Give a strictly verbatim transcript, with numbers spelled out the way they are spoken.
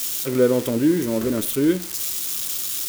Vous l'avez entendu, je vais enlever l'instru.